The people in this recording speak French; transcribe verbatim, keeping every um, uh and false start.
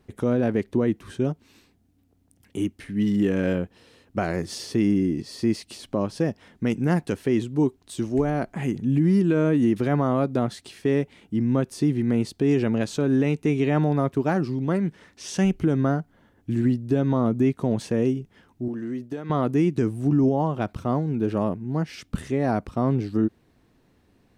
l'école avec toi et tout ça. Et puis, euh, ben, c'est, c'est ce qui se passait. Maintenant, tu as Facebook. Tu vois, hey, lui, là, il est vraiment hot dans ce qu'il fait. Il me motive, il m'inspire. J'aimerais ça l'intégrer à mon entourage ou même simplement lui demander conseil ou lui demander de vouloir apprendre. De genre, moi, je suis prêt à apprendre. Je veux